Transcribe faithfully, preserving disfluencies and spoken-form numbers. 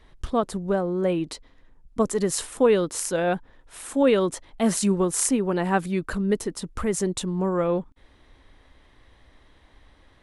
Plot well laid. But it is foiled, sir. Foiled, as you will see when I have you committed to prison tomorrow.